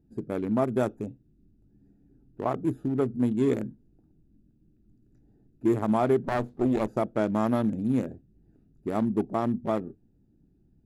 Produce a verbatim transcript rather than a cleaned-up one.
से पहले मर जाते हैं। तो आप इस सूरत में ये है कि हमारे पास कोई ऐसा पैमाना नहीं है कि हम दुकान पर